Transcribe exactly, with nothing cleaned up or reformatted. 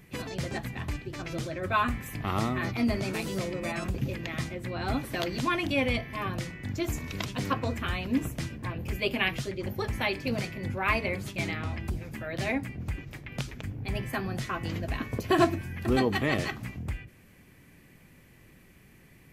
Currently the dust basket becomes a litter box, uh-huh. uh, and then they might roll around in that as well. So you want to get it um, just a couple times, because um, they can actually do the flip side too, and it can dry their skin out even further. I think someone's hogging the bathtub. A little bit.